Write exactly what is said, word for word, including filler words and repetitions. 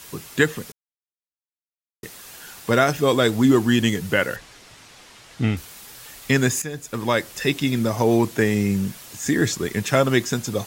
was different. But I felt like we were reading it better. Mm. In the sense of like taking the whole thing seriously and trying to make sense of the